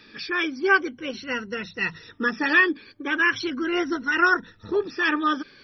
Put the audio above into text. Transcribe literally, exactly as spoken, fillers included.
شاید زیاد پیشرفت داشته. مثلا در بخش گریز و فرار خوب سرباز